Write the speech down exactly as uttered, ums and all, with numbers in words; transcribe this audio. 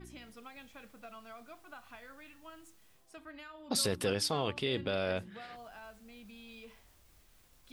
him, so I'm not gonna try to put that on there. I'll go for the higher rated ones. So for now, we'll oh, c'est intéressant, ok, bah...